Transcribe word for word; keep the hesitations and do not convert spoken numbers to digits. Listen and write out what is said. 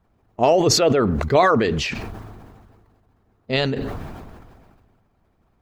all this other garbage. And